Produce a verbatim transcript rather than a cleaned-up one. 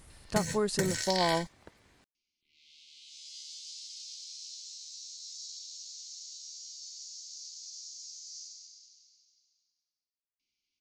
Tough worse in the fall.